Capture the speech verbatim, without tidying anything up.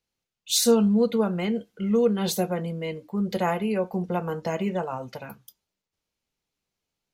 Són mútuament l'un esdeveniment contrari o complementari de l'altre.